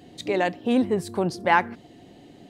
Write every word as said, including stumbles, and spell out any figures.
eller et helhedskunstværk.